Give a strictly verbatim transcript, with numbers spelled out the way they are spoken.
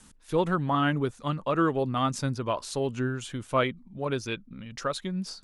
filled her mind with unutterable nonsense about soldiers who fight, what is it, Etruscans?